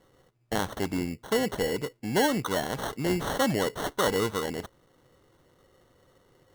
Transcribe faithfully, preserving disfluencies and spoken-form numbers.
After being planted, lawn grass may somewhat spread over an